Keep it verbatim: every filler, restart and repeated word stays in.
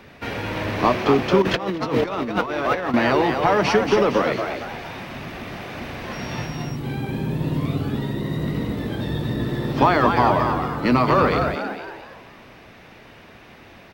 Up to two tons of gun via airmail parachute delivery. Firepower in a hurry.